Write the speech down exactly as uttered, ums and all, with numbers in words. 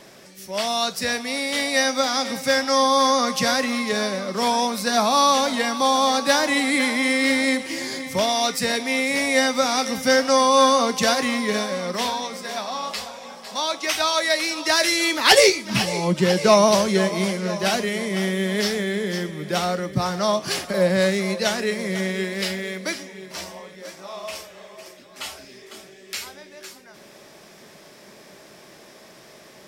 فاطمی وقف نوکری روزه های مادری، فاطمی وقف نوکری روزه ها، ما گدای این دریم علی، ما گدای این دریم در پناه حیدریم.